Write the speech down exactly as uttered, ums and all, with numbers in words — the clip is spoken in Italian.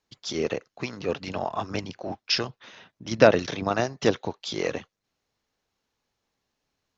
bicchiere, quindi ordinò a Menicuccio di dare il rimanente al cocchiere.